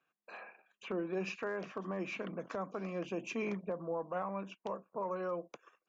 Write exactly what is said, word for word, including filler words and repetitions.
Through this transformation, the company has achieved a more balanced portfolio